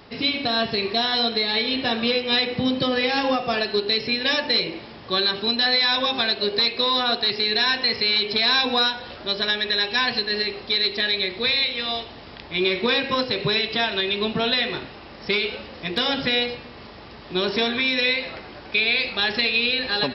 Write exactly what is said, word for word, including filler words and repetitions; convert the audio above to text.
En cada donde ahí también hay puntos de agua para que usted se hidrate, con la funda de agua para que usted coja, usted se hidrate, se eche agua, no solamente en la cara, si usted se quiere echar en el cuello, en el cuerpo, se puede echar, no hay ningún problema, ¿sí? Entonces, no se olvide que va a seguir a la